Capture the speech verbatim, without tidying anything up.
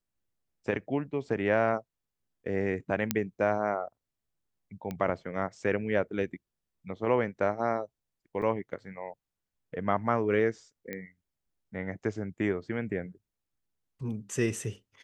Ser culto sería eh, estar en ventaja en comparación a ser muy atlético. No solo ventaja psicológica, sino eh, más madurez en, en este sentido, ¿sí me entiendes? Mm, sí, sí.